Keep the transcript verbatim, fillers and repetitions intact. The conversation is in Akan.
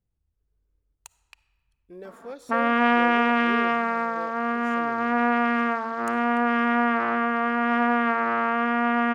Nnafua so